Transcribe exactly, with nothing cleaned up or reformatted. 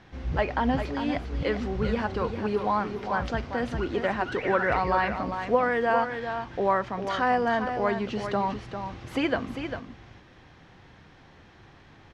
Like honestly, like, honestly if we if have to, we, we want we plants like this, like we either have to order online from Florida, Florida or from or Thailand, Thailand, or you just, or don't, you just don't see them. See them.